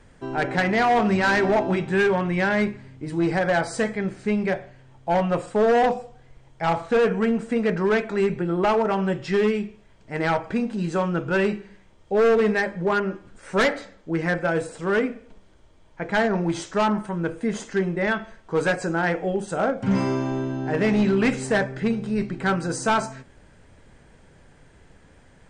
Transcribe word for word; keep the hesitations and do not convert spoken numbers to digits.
Okay, now on the A, what we do on the A is we have our second finger on the fourth, our third ring finger directly below it on the G, and our pinkies on the B, all in that one fret. We have those three. Okay, and we strum from the fifth string down, because that's an A also. And then he lifts that pinky, it becomes a sus.